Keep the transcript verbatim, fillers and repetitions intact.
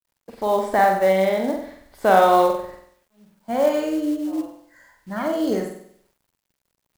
full seven. So, hey, nice.